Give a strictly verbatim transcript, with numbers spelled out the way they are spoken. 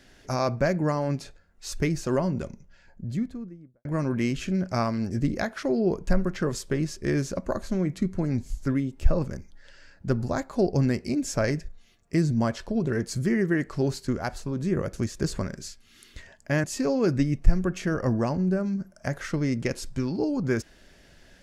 uh, background space around them. Due to the background radiation, um, the actual temperature of space is approximately two point three Kelvin. The black hole on the inside is much colder. It's very, very close to absolute zero, at least this one is. Until the temperature around them actually gets below this